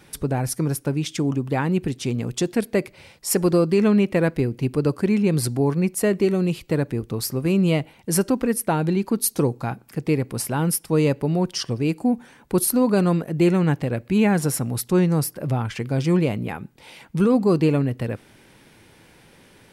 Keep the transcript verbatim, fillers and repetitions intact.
V Gospodarskem razstavišču v Ljubljani pričenja v četrtek se bodo delovni terapevti pod okriljem Zbornice delovnih terapevtov Slovenije zato predstavili kot stroka, katere poslanstvo je pomoč človeku pod sloganom Delovna terapija za samostojnost vašega življenja. Vlogo delovne terapije